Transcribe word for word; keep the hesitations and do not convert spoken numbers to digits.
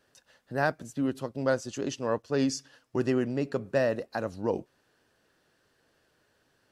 It happens to be we're talking about a situation or a place where they would make a bed out of rope.